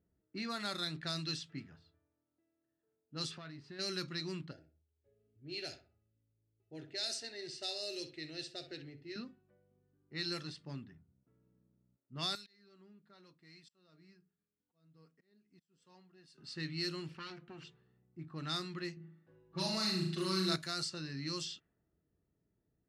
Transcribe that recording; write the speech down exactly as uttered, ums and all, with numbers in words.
iban arrancando espigas. Los fariseos le preguntan: mira, ¿por qué hacen en sábado lo que no está permitido? Él les responde: ¿no han leído nunca lo que hizo David cuando él y sus hombres se vieron faltos y con hambre? ¿Cómo entró en la casa de Dios